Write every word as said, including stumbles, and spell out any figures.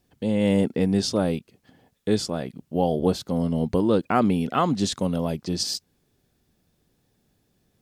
man, and it's like, it's like, whoa, what's going on? But look, I mean, I'm just gonna like just